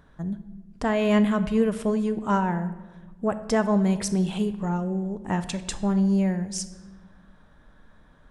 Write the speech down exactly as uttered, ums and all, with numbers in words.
Diane, how beautiful you are. What devil makes me hate Raoul after twenty years?